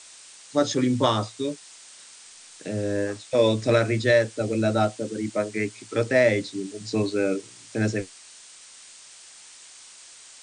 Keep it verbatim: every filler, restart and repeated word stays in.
faccio l'impasto, eh, c'ho tutta la ricetta, quella adatta per i pancake proteici, non so se te ne sei